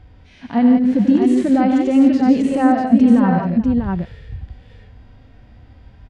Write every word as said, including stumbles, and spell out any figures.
Ein, für die es vielleicht denkt, wie ist da die Lage? Die Lage.